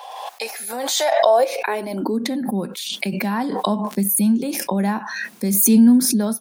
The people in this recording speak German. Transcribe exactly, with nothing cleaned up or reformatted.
Ich wünsche euch einen guten Rutsch, egal ob besinnlich oder besinnungslos.